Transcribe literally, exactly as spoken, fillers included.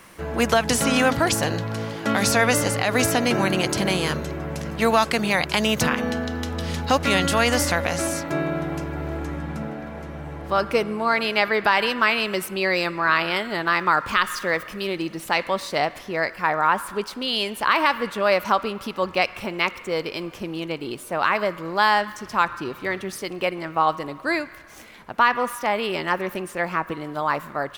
We'd love to see you in person. Our service is every Sunday morning at ten a.m. You're welcome here anytime. Hope you enjoy the service. Well, good morning, everybody. My name is Miriam Ryan, and I'm our pastor of community discipleship here at Kairos, which means I have the joy of helping people get connected in community. So I would love to talk to you if you're interested in getting involved in a group, a Bible study, and other things that are happening in the life of our